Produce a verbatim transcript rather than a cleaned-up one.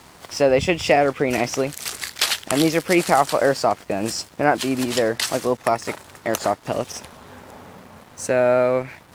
So they should shatter pretty nicely. And these are pretty powerful airsoft guns. They're not B B, they're like little plastic airsoft pellets. So